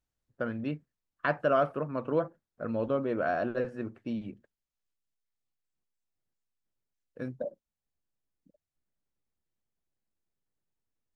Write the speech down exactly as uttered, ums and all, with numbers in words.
حتة من دي. حتى لو عايز تروح مطروح الموضوع بيبقى ألذ بكتير. انت